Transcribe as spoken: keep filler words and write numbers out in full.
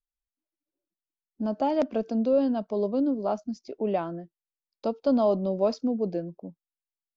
Наталя претендує на половину власності Уляни, тобто на одну восьму будинку.